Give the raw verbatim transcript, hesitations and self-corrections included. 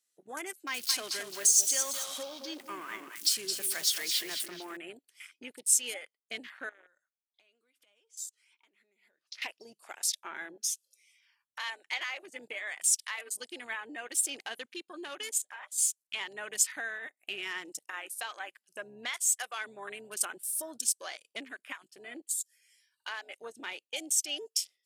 one of my children was still holding on to the frustration of the morning. You could see it in her angry face and her, her tightly crossed arms. Um, and I was embarrassed. I was looking around, noticing other people notice us and notice her. And I felt like the mess of our morning was on full display in her countenance. Um, it was my instinct